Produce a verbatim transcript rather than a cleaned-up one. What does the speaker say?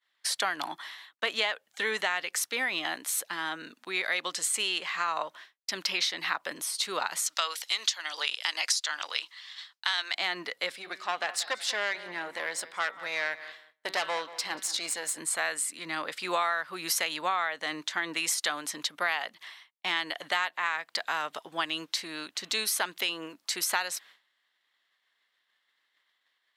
external. But yet, through that experience, um, we are able to see how temptation happens to us, both internally and externally. Um, and if you recall that scripture, you know, there is a part where the devil tempts Jesus and says, you know, if you are who you say you are, then turn these stones into bread. And that act of wanting to, to do something to satisfy